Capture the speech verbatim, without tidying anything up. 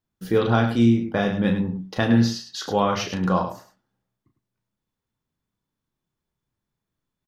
field hockey, badminton, tennis, squash, and golf.